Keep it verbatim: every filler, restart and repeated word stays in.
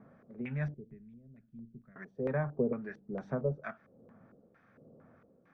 Las líneas que tenían aquí su cabecera fueron desplazadas a